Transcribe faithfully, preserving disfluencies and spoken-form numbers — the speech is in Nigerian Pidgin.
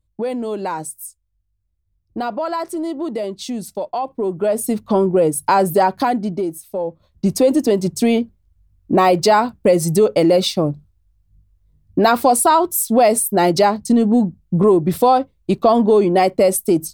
wey no last. Na Bola Tinubu dem choose for All Progressives Congress as their candidate for the twenty twenty-three Naija Presido election. Na for South West Naija Tinubu grow before e come go United States